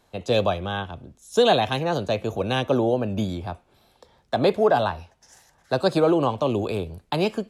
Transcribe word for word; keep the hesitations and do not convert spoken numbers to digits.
เนี่ยเจอบ่อยมากครับซึ่งหลายๆครั้งที่น่าสนใจคือหัวหน้าก็รู้ว่ามันดีครับแต่ไม่พูดอะไรแล้วก็คิดว่าลูกน้องต้องรู้เองอันนี้คือ